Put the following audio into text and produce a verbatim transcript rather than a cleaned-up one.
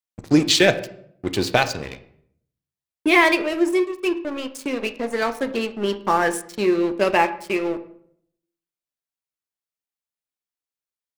complete shift, which was fascinating. Yeah, and it, it was interesting for me too, because it also gave me pause to go back to